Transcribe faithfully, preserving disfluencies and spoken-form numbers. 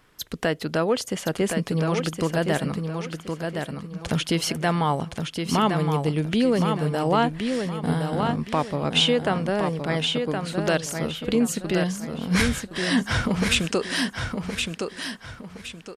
испытать удовольствие, соответственно, ты не можешь быть благодарным. Ты не можешь быть благодарным, потому что тебе всегда мало, потому что тебе всегда мама мало. недолюбила, мама не додала, не додала, папа вообще там, да, непонятно какое государство. В принципе, в общем-то, в общем-то, в общем-то.